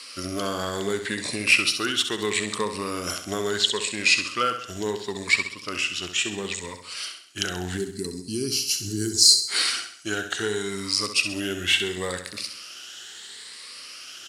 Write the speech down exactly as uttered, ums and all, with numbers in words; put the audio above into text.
na najpiękniejsze stoisko dożynkowe, na najsmaczniejszy chleb, no to muszę tutaj się zatrzymać, bo ja uwielbiam jeść, więc jak zatrzymujemy się na